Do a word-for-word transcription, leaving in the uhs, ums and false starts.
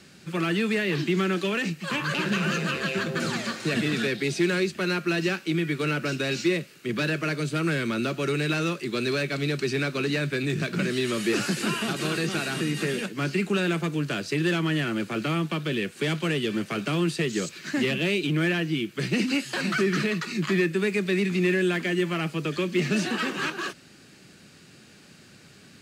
por la lluvia y encima no cobré. Y aquí dice, pisé una avispa en la playa y me picó en la planta del pie. Mi padre, para consolarme, me mandó a por un helado y cuando iba de camino pisé una colilla encendida con el mismo pie. La pobre Sara. Dice, matrícula de la facultad, seis de la mañana, me faltaban papeles, fui a por ellos, me faltaba un sello, llegué y no era allí. dice, dice, tuve que pedir dinero en la calle para fotocopias.